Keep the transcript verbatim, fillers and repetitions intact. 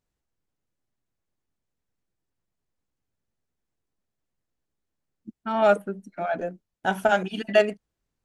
Nossa Senhora. A família deve.